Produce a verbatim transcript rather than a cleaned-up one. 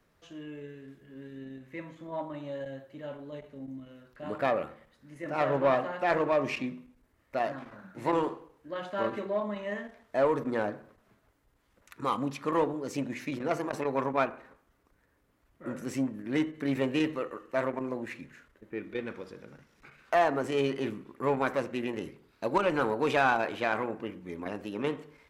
uh, vemos um homem a tirar o leite a uma cabra. Uma cabra? Dizemos, está, a roubar, está, está a roubar o chip. Está. Não, vão, lá está vão, aquele homem a... A ordenhar. Não, há muitos que roubam, assim que os filhos nascem, mas logo a roubar um pedacinho de leite para ir vender, para estar roubando logo os chibos. Bem não pode ser também. Ah, mas ele, ele rouba mais para ir vender. Agora não, agora já, já roubam para ir beber, mas antigamente